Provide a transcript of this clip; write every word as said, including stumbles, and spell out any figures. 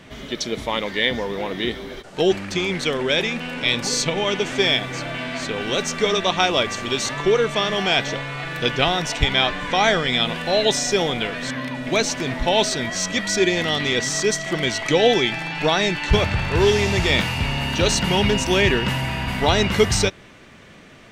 get to the final game where we want to be. Both teams are ready, and so are the fans. So let's go to the highlights for this quarterfinal matchup. The Dons came out firing on all cylinders. Weston Paulson skips it in on the assist from his goalie, Brian Cook, early in the game. Just moments later, Brian Cook set